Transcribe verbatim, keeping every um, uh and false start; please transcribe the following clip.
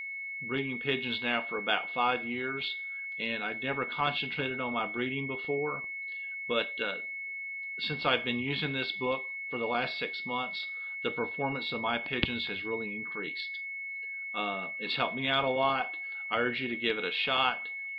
breeding pigeons now for about five years, and I'd never concentrated on my breeding before, but uh, since I've been using this book for the last six months, the performance of my pigeons has really increased. Uh, it's helped me out a lot. I urge you to give it a shot.